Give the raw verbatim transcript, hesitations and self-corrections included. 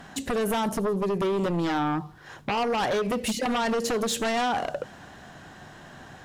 Hiç presentable biri değilim ya. Vallahi evde pijamayla çalışmaya